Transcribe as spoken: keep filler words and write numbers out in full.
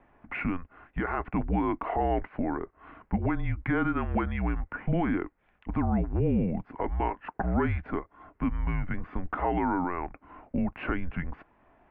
You have to work hard for it. But when you get it and when you employ it, the rewards are much greater than moving some color around or changing